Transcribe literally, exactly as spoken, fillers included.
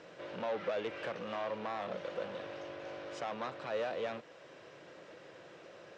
mau balik ke normal katanya. Sama kayak yang